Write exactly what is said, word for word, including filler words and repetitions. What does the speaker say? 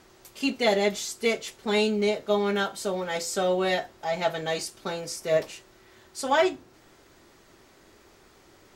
keep that edge stitch plain knit going up, so when I sew it I have a nice plain stitch. So I